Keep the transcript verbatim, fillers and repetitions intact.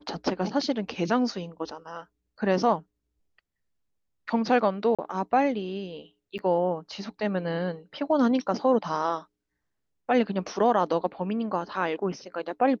자체가 사실은 개장수인 거잖아. 그래서 경찰관도 아, 빨리 이거 지속되면은 피곤하니까 서로 다 빨리 그냥 불어라. 너가 범인인 거 다 알고 있으니까 그냥 빨리